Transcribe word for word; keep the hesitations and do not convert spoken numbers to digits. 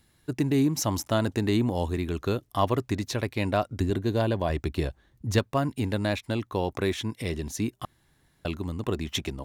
കേന്ദ്രത്തിന്റെയും സംസ്ഥാനത്തിന്റെയും ഓഹരികൾക്ക് അവർ തിരിച്ചടയ്ക്കേണ്ട ദീർഘകാല വായ്പയ്ക്ക് Japan international കോ operation agency അനുമതി നൽകുമെന്ന് പ്രതീക്ഷിക്കുന്നു.